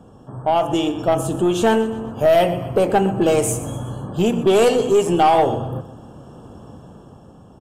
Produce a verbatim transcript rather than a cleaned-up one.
of the constitution had taken place. He bail is now